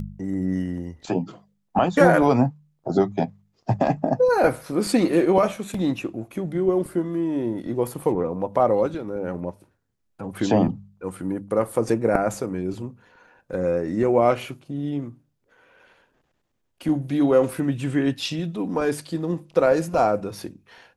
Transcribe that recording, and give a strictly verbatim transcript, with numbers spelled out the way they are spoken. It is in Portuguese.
E... Sim, mas é um, né? Fazer o quê? É, assim, eu acho o seguinte, o Kill Bill é um filme, igual você falou, é uma paródia, né? É, uma, é um filme, Sim. é um filme para fazer graça mesmo. É, e eu acho que que o Bill é um filme divertido, mas que não traz nada, assim.